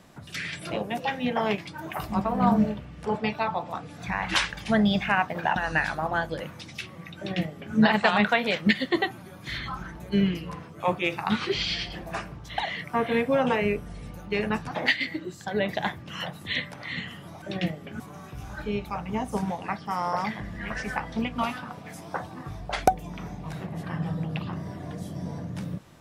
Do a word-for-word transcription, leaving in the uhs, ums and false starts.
สิวไม่ค่อยมีเลยเราต้องลองลบเมคอัพก่อนใช่วันนี้ทาเป็นแบบหนามากๆเลยน่าจะไม่ค่อยเห็นอืมโอเคค่ะเราจะไม่พูดอะไรเยอะนะคะเอาเลยค่ะอืมโอเคขออนุญาตสวมหมวกนะคะศีรษะขึ้นเล็กน้อยค่ะ